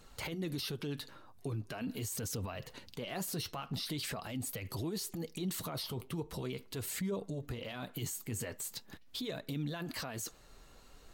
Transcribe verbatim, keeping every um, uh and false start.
Hände geschüttelt und dann ist es soweit. Der erste Spatenstich für eins der größten Infrastrukturprojekte für O P R ist gesetzt. Hier im Landkreis